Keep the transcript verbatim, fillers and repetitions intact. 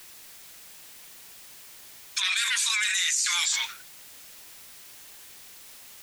Flamengo ou Fluminense, Hugo?